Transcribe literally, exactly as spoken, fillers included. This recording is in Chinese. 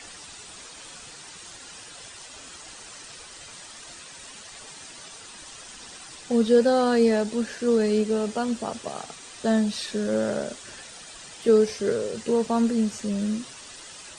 我觉得也不失为一个办法吧，但是就是多方并行。